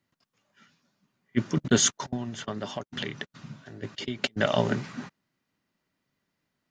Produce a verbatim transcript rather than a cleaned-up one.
He put the scones on the hot plate, and the cake in the oven.